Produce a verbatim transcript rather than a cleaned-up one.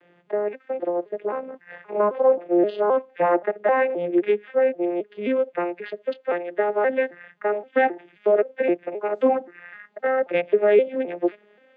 Проект Светлана. На фронт уезжал я, когда не велик свои дневники. Вот там пишет, что не давали концерт в сорок третьем году, третьего июня.